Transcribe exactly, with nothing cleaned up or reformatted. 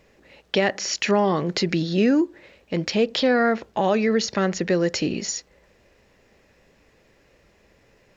Get strong to be you and take care of all your responsibilities.